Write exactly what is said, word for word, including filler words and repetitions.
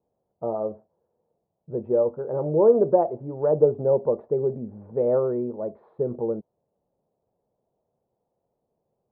of the Joker. And I'm willing to bet if you read those notebooks, they would be very, like, simple and